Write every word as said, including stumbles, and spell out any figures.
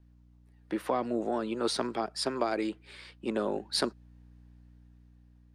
Before I move on, you know, somebody, somebody, you know, some